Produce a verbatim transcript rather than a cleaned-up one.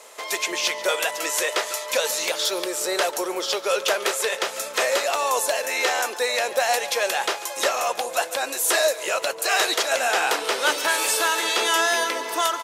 Dikmişik dövlətimizi, göz yaşımız ilə qurmuşuq ölkəmizi. Ey Azəriyəm deyəndə ərik elə, ya bu vətəni sev ya da tərk elə. Vətən sənin